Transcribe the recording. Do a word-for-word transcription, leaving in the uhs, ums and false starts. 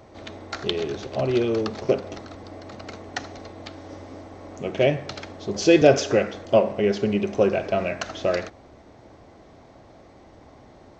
is audio clip. Okay, so let's save that script. Oh, I guess we need to play that down there. Sorry.